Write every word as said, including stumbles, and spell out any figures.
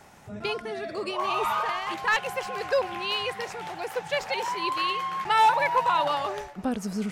Piękne, że drugie miejsce. I tak jesteśmy dumni, jesteśmy po prostu przeszczęśliwi. Mało brakowało. Bardzo wzruszające.